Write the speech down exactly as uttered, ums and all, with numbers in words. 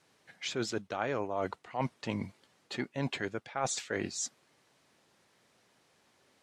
shows a dialog prompting to enter the passphrase.